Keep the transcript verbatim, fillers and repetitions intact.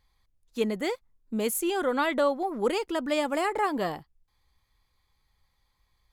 என்னது, மெஸ்ஸியும் ரொனால்டோவும் ஒரே கிளப்லயா விளையாடுறாங்க?